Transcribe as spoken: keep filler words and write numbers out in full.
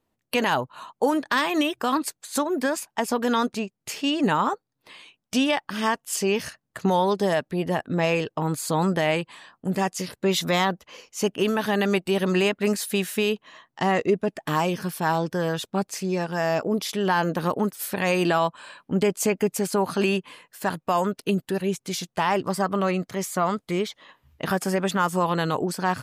Genau. Und eine ganz besonders, eine sogenannte Tina, die hat sich gemeldet bei der Mail on Sunday und hat sich beschwert, sie hätte immer mit ihrem Lieblingsfifi äh, über die Eichenfelder spazieren und schlendern und freilassen. Und jetzt sagen sie so ein bisschen verbannt in touristischen Teil, was aber noch interessant ist. Ich habe das eben schnell vorne noch ausrechnen